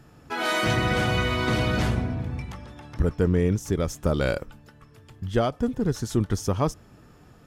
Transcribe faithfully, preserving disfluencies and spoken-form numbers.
ප්‍රථමයෙන් සිරස්තල ජාත්‍යන්තර සිසුන්ට සහ